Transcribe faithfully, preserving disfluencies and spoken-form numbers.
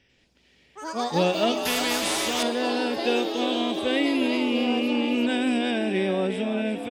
وأقم الصلاة طرفي النهار وزلفا